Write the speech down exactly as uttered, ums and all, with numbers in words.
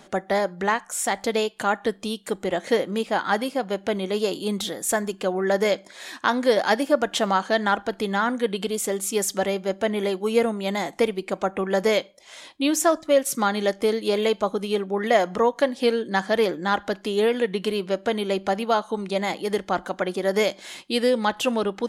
பட்ட black Saturday காட்டு தீக்கு பிறகு மிக அதிக வெப்பநிலையை இன்று சந்திக்க உள்ளது. அங்கு அதிகபட்சமாக நாற்பத்தி நான்கு டிகிரி செல்சியஸ் வரை வெப்பநிலை உயரும் என தெரிவிக்கப்பட்டுள்ளது. நியூ சவுத் வேல்ஸ் மாநிலத்தில் எல்லை பகுதியில் உள்ள புரோக்கன் ஹில் நகரில் நாற்பத்தி ஏழு டிகிரி வெப்பநிலை பதிவாகும் என எதிர்பார்க்கப்படுகிறது. இது மற்றொரு